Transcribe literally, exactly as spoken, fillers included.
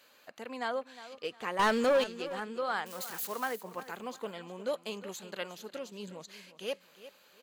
ha terminado eh, calando y llegando a nuestra forma de comportarnos con el mundo e incluso entre nosotros mismos, que